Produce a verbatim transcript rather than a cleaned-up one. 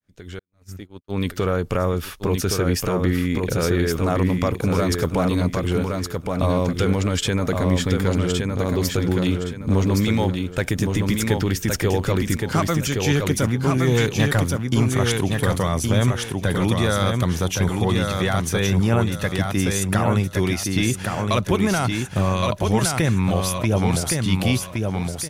Takže z tých útulní, ktorá je práve v procese výstavby, je v Národnom parku Muránska planina, takže to je možno ešte jedna taká myšlienka, že dostať ľudí možno mimo také tie typické turistické lokality. Chápem, čiže keď sa vybuduje nejaká infraštruktúra, to nazvem, tak ľudia tam začnú chodiť viacej, nielen takí tí skalní turisti, ale poďme na horské mosty alebo mostíky.